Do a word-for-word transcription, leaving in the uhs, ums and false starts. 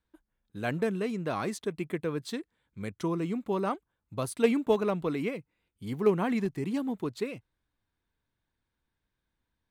லண்டன்ல இந்த ஆயிஸ்டர் டிக்கெட்ட வச்சு மெட்ரோலயும் போலாம் பஸ்லயும் போகலாம் போலயே! இவ்ளோ நாள் இது தெரியாம போச்சே!